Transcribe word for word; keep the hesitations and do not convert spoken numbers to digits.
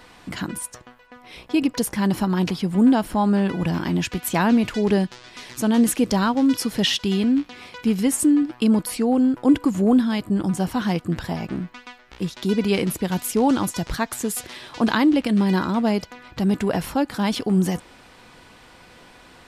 kannst. Hier gibt es keine vermeintliche Wunderformel oder eine Spezialmethode, sondern es geht darum, zu verstehen, wie Wissen, Emotionen und Gewohnheiten unser Verhalten prägen. Ich gebe dir Inspiration aus der Praxis und Einblick in meine Arbeit, damit du erfolgreich umsetzt.